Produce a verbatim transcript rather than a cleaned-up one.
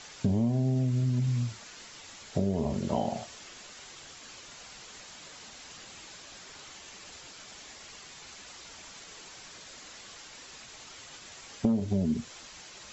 うーん、そうなんだ。うんうん。